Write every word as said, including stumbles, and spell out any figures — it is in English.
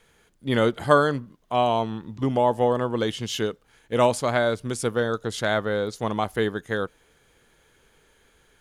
you know, her and um, Blue Marvel are in a relationship. It also has Miss America Chavez, one of my favorite characters.